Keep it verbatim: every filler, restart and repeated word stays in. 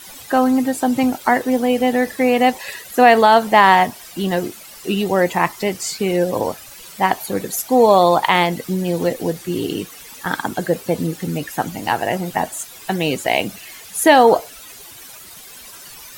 going into something art related or creative. So I love that, you know, you were attracted to that sort of school and knew it would be um, a good fit and you can make something of it. I think that's amazing. So